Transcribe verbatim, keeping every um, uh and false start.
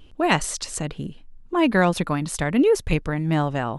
"West," said he, "my girls are going to start a newspaper in Millville.